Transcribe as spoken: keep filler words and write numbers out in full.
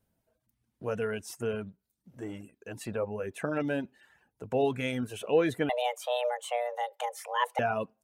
whether it's the the N C double A tournament, the bowl games, there's always going to be a team or two that gets left out.